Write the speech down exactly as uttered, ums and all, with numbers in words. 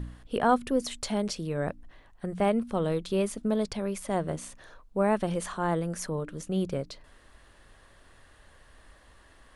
He afterwards returned to Europe and then followed years of military service wherever his hireling sword was needed.